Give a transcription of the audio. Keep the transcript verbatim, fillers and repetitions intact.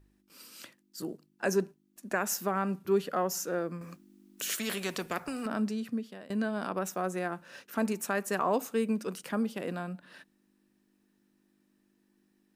So, also das waren durchaus ähm, schwierige Debatten, an die ich mich erinnere, aber es war sehr, ich fand die Zeit sehr aufregend und ich kann mich erinnern,